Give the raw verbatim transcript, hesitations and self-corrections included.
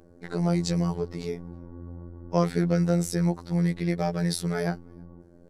कमाई जमा होती है। और फिर बंधन से मुक्त होने के लिए बाबा ने सुनाया,